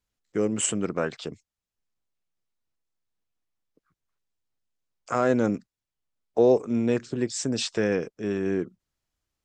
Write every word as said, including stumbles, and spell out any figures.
Görmüşsündür belki. Aynen, o Netflix'in işte e,